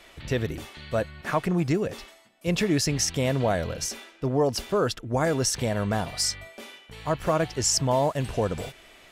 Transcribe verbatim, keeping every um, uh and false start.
connectivity. But how can we do it? Introducing Scan Wireless, the world's first wireless scanner mouse. Our product is small and portable,